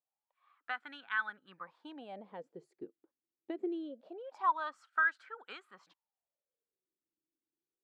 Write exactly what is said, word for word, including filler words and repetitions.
Bethany Allen Ibrahimian has the scoop. Bethany, can you tell us first, who is this